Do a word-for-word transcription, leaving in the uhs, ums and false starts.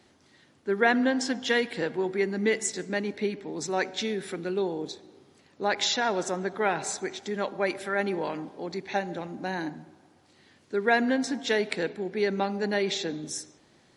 The remnant of Jacob will be in the midst of many peoples, like dew from the Lord, like showers on the grass, which do not wait for anyone or depend on man. The remnant of Jacob will be among the nations.